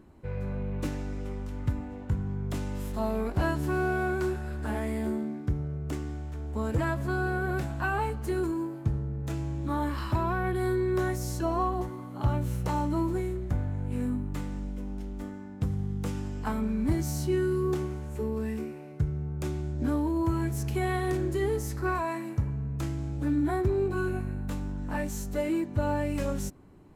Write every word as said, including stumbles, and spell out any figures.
Forever I am, whatever I do, my heart and my soul are following you. I miss you the way no words can describe. Remember, I stay by your side.